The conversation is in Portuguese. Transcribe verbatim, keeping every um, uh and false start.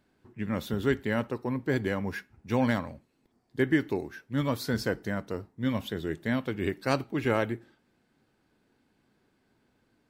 de mil novecentos e oitenta, quando perdemos John Lennon. The Beatles, mil novecentos e setenta a mil novecentos e oitenta, de Ricardo Pugliari,